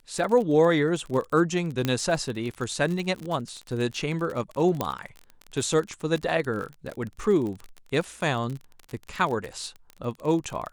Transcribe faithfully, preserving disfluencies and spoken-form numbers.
Several warriors were urging the necessity for sending at once to the chamber of Omai to search for the dagger that would prove, if found, the cowardice of Otar.